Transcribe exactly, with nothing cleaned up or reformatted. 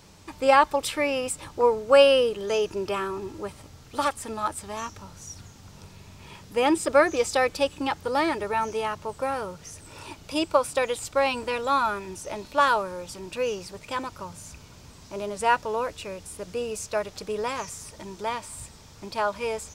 The apple trees were way laden down with lots and lots of apples. Then suburbia started taking up the land around the apple groves. People started spraying their lawns and flowers and trees with chemicals. And in his apple orchards, the bees started to be less and less until his